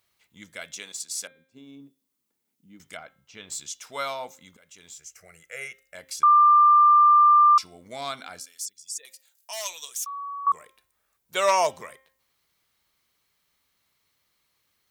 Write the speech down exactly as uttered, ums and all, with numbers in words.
You've got Genesis seventeen. You've got Genesis twelve. You've got Genesis twenty-eight. Exodus one. Isaiah sixty-six. All of those great. They're all great.